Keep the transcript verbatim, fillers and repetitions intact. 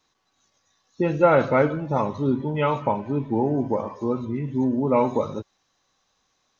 现在白工厂是中央纺织博物馆和民族舞蹈馆的